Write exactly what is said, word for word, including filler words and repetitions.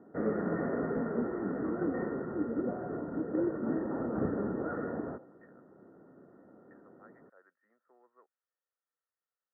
Ihre beigekleidete Jeanshose